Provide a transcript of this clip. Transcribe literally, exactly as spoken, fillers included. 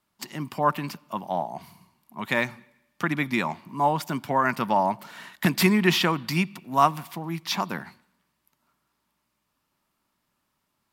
important of all, okay? Pretty big deal. Most important of all, continue to show deep love for each other.